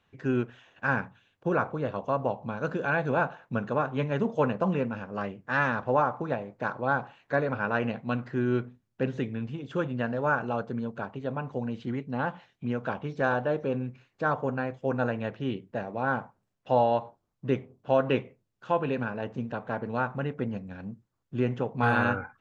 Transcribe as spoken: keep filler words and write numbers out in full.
คืออ่าผู้หลักผู้ใหญ่เขาก็บอกมาก็คืออันนั้นคือว่าเหมือนกับว่ายังไงทุกคนเนี่ยต้องเรียนมหาลัยอ่าเพราะว่าผู้ใหญ่กะว่าการเรียนมหาลัยเนี่ยมันคือเป็นสิ่งหนึ่งที่ช่วยยืนยันได้ว่าเราจะมีโอกาสที่จะมั่นคงในชีวิตนะมีโอกาสที่จะได้เป็นเจ้าคนนายคนอะไรไงพี่แต่ว่าพอเด็กพอเด็กเข้าไปเรียนมหาลัยจริงกลับกลายเป็นว่าไม่ได้เป็นอย่างนั้นเรียนจบอ่มาา